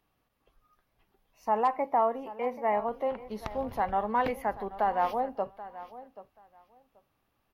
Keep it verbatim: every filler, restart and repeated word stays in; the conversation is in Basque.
Salaketa hori ez da egoten hizkuntza normalizatuta dagoen tokian.